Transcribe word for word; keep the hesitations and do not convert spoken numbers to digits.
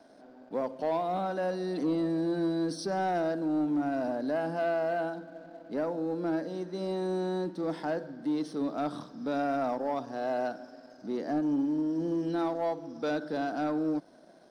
وقال الإنسان ما لها يومئذ تحدث أخبارها بأن ربك أوحى